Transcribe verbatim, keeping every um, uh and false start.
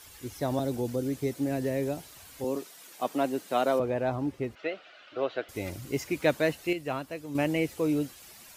इससे हमारा गोबर भी खेत में आ जाएगा और अपना जो चारा वगैरह हम खेत से ढो सकते हैं। इसकी कैपेसिटी जहाँ तक मैंने इसको यूज़